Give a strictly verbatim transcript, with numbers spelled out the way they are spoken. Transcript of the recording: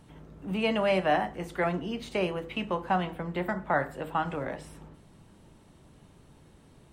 Villanueva is growing each day with people coming from different parts of Honduras.